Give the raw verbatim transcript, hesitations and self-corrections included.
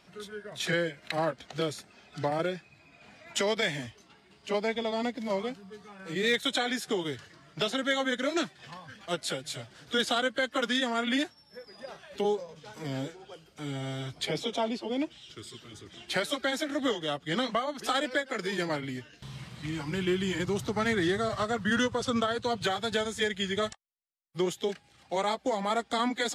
छः आठ दस बारह चौदह हैं। चौदह के लगाना कितना हो गया? ये एक सौ चालीस के हो गए। दस रुपए का बेच रहे हो ना? अच्छा अच्छा, तो ये सारे पैक कर दीजिए हमारे लिए। तो छह सौ चालीस हो गए ना? छह सौ पैंसठ छह सौ पैंसठ रुपए हो गए आपके ना बाबा। सारे पैक कर दीजिए हमारे लिए। ये हमने ले लिए हैं दोस्तों, बने रहिएगा। अगर वीडियो पसंद आए तो आप ज्यादा ज्यादा शेयर कीजिएगा दोस्तों। और आपको हमारा काम कैसा